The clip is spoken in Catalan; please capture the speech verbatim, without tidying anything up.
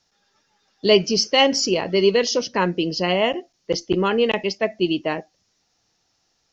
L'existència de diversos càmpings a Ayr testimonien aquesta activitat.